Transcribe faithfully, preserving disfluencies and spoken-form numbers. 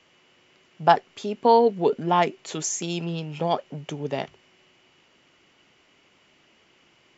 But people would like to see me not do that.